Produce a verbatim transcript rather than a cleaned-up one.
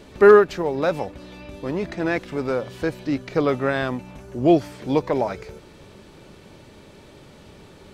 spiritual level, when you connect with a fifty kilogram wolf look-alike,